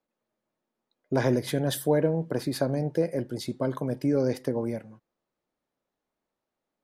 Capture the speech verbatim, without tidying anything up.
Las elecciones fueron, precisamente, el principal cometido de este gobierno.